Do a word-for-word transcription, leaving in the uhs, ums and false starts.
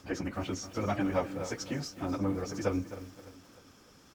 in case something crashes. So in the back end we have uh, six queues, and at the moment there are sixty-seven